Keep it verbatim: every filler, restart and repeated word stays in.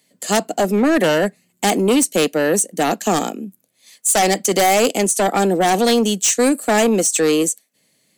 cup of murder at newspapers dot com. Sign up today and start unraveling the true crime mysteries